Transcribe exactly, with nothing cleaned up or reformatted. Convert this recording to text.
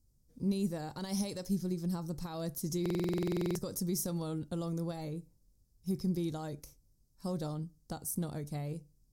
Neither. And I hate that people even have the power to do. There's got to be someone along the way who can be like, hold on, that's not okay.